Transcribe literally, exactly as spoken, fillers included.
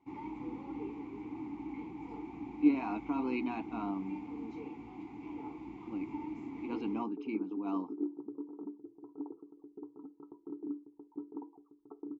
Yeah, probably not, um, like, he doesn't know the team as well.